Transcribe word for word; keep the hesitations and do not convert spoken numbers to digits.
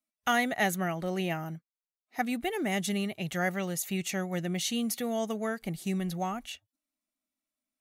I'm Esmeralda Leon. Have you been imagining a driverless future where the machines do all the work and humans watch?